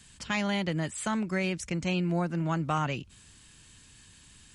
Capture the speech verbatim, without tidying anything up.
Thailand, and that some graves contain more than one body.